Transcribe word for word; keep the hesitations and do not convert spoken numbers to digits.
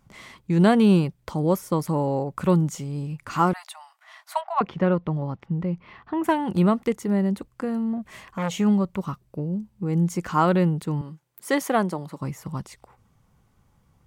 유난히 더웠어서 그런지 가을에 좀 손꼽아 기다렸던 것 같은데 항상 이맘때쯤에는 조금 아쉬운 것도 같고 왠지 가을은 좀 쓸쓸한 정서가 있어가지고